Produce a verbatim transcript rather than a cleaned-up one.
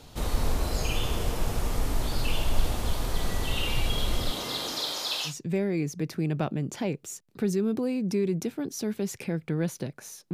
Varies between abutment types, presumably due to different surface characteristics.